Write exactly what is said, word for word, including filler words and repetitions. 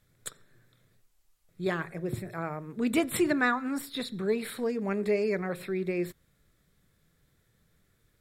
Yeah, it was. Um, we did see the mountains just briefly one day in our three days.